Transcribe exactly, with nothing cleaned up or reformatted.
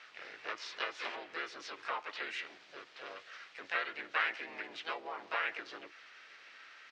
That's, that's the whole business of competition. That uh, competitive banking means no one bank is in a